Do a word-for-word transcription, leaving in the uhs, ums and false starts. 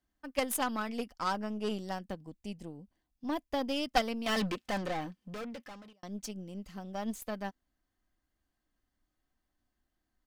ಆ ಕೆಲ್ಸಾ ಮಾಡ್ಲಿಕ್ ಆಗಂಗೇ ಇಲ್ಲಂತ ಗೊತ್ತಿದ್ರೂ ಮತ್ತದೇ ತಲಿಮ್ಯಾಲ್ ಬಿತ್ತಂದ್ರ ದೊಡ್ಡ್ ಕಮರಿ ಅಂಚಿಗ್ ನಿಂತ್ಹಂಗ್ ಅನ್ಸ್ತದ.